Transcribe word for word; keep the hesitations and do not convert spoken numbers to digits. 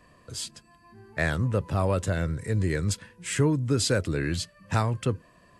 And the Powhatan Indians showed the settlers how to